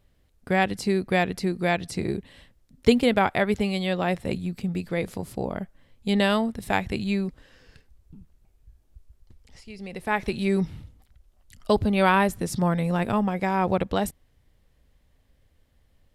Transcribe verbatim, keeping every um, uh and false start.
Gratitude, gratitude, gratitude. Thinking about everything in your life that you can be grateful for. You know, the fact that you, excuse me, the fact that you open your eyes this morning, like, oh my God, what a blessing.